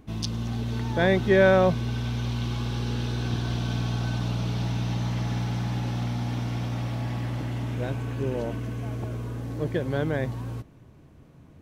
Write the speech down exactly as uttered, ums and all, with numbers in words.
Thank you. That's cool. Look at Meme.